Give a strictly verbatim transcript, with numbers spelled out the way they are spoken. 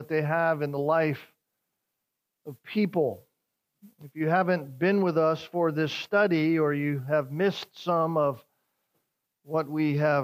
that they have in the life of people. If you haven't been with us for this study, or you have missed some of what we have